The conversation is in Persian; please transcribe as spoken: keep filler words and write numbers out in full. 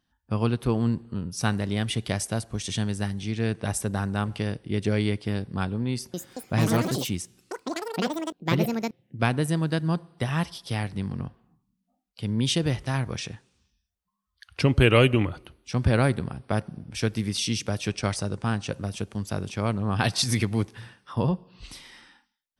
به قول تو اون صندلی هم شکسته است، پشتش هم یه زنجیر، دست دندم که یه جاییه که معلوم نیست و هزار تا چیز. بعد از مدت بعد از مدت ما درک کردیم اونو که میشه بهتر باشه، چون پراید اومد چون پراید اومد بعد شد دویست و شش، بعد شد چهارصد و پنج، بعد شد پانصد و چهار، هر چیزی که بود. خب